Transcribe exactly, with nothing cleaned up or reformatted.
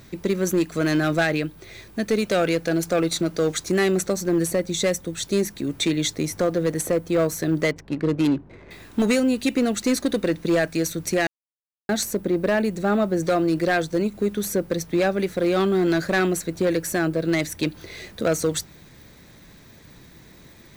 При възникване на авария. На територията на Столичната община има сто седемдесет и шест общински училища и сто деветдесет и осем детски градини. Мобилни екипи на общинското предприятие Социален са прибрали двама бездомни граждани, които са престоявали в района на храма Свети Александър Невски. Това съобщи